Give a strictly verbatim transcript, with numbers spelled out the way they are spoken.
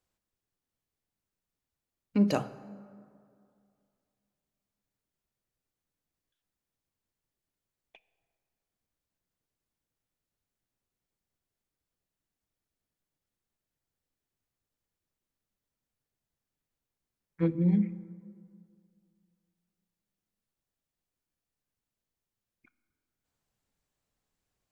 Então, uhum.